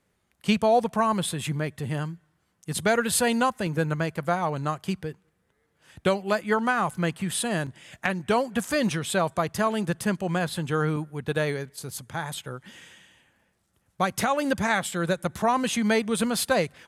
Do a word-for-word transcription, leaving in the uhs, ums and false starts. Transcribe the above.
Keep all the promises you make to Him. It's better to say nothing than to make a vow and not keep it. Don't let your mouth make you sin. And don't defend yourself by telling the temple messenger, who today it's, it's a pastor, by telling the pastor that the promise you made was a mistake.